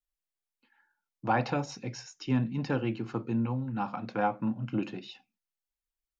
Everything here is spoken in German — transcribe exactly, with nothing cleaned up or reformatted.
Weiters existieren Interregio-Verbindungen nach Antwerpen und Lüttich.